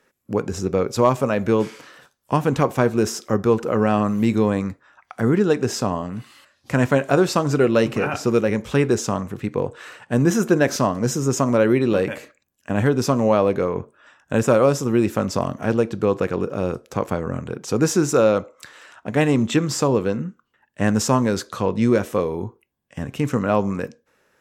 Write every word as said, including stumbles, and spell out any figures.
what this is about. So often I build, often top five lists are built around me going, I really like this song. Can I find other songs that are like wow. it so that I can play this song for people? And this is the next song. This is the song that I really like. Okay. And I heard the song a while ago. And I thought, oh, this is a really fun song. I'd like to build like a, a top five around it. So this is a, a guy named Jim Sullivan. And the song is called U F O. And it came from an album that